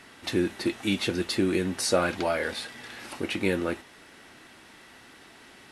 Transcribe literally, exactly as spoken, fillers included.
to, to each of the two inside wires, which again, like